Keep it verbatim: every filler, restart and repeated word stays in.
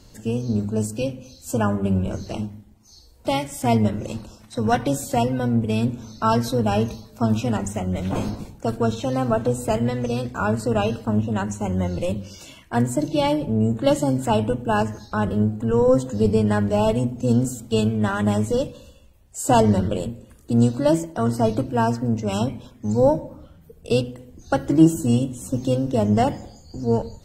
के न्यूक्लियस के सराउंडिंग में होता है cell membrane. So what is cell membrane? Also right function of cell membrane. तो क्वेश्चन है what is cell membrane? Also right function of cell membrane. Answer क्या है? Nucleus and cytoplasm are enclosed with in a very thin skin known as a cell membrane. कि nucleus और cytoplasm जो है वो एक पतली सी स्किन के अंदर वो